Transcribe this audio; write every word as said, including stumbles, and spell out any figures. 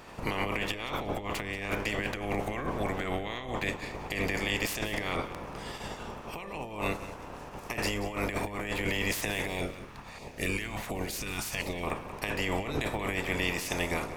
Mamadou Dia ko goto e ardiɓe dawrugol ɓurɓe wawde e nder leydi Sénégal. Holo on adi wonde hoorejo leydi Sénégal e Léopold Sédar Senghor adi wonde hoorejo leydi Sénégal.